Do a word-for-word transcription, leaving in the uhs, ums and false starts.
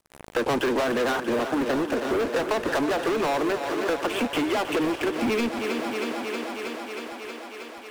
per quanto riguarda i rati della pubblica amministrazione, e ha proprio cambiato le norme per far sì che gli atti amministrativi